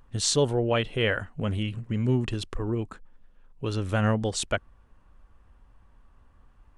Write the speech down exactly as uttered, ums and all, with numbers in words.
His silver-white hair, when he removed his peruke, was a venerable spectre.